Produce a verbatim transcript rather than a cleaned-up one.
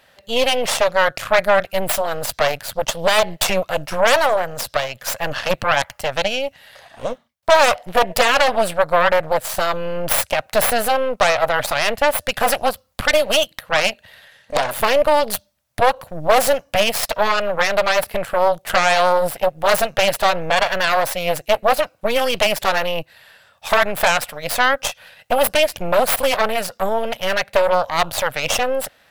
Eating sugar triggered insulin spikes, which led to adrenaline spikes and hyperactivity. But the data was regarded with some skepticism by other scientists because it was pretty weak, right? Yeah. Feingold's book wasn't based on randomized controlled trials. It wasn't based on meta-analyses. It wasn't really based on any hard and fast research. It was based mostly on his own anecdotal observations.